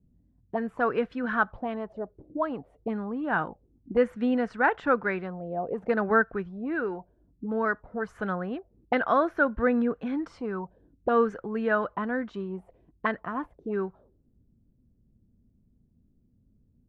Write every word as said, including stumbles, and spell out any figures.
And so if you have planets or points in Leo, this Venus retrograde in Leo is going to work with you more personally and also bring you into those Leo energies and ask you,